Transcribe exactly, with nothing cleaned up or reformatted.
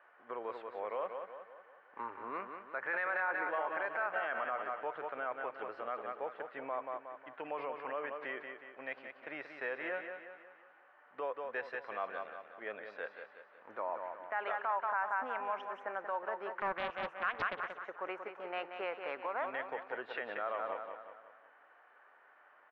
Vrlo sporo. Mhm. Dakle, nema nagih pokreta? Nema nagih pokreta, nema potrebe za naglim pokretima i to možemo ponoviti u nekih tri serije do deset ponavljanja u jednoj seriji. Dobro. Da li kao kasnije može da se nadogradi kao vežba snage, što će koristiti neke tegove? Neko opterećenje, naravno.